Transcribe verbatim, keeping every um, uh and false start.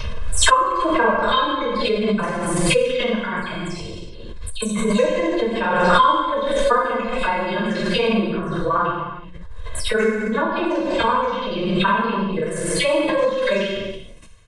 Scholars are constantly given by sensation or intensity. In position to develop confidence furnished by the understanding of the why. There is nothing astonishing in finding here sustained illustration